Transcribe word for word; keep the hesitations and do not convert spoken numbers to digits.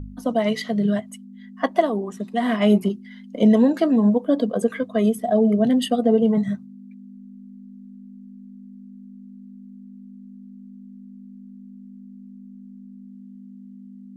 غصب أعيشها دلوقتي حتى لو شكلها عادي، لأن ممكن من بكرة تبقى ذكرى كويسة قوي وأنا مش واخدة بالي منها.